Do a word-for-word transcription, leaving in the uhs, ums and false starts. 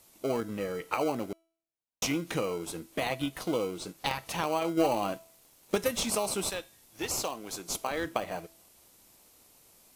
ordinary. I want to wear Jinkos and baggy clothes and act how I want. But then she's also said this song was inspired by having